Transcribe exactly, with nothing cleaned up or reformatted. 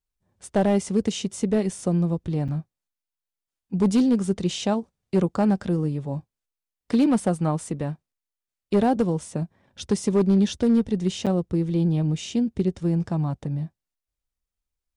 стараясь вытащить себя из сонного плена. Будильник затрещал, и рука накрыла его. Клим осознал себя и радовался, что сегодня ничто не предвещало появления мужчин перед военкоматами.